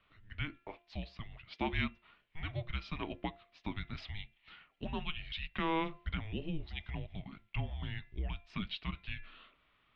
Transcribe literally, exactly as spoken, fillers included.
kdy a co se může stavět, nebo kde se naopak stavět nesmí. On nám totiž říká, kde mohou vzniknout nové domy, ulice, čtvrti,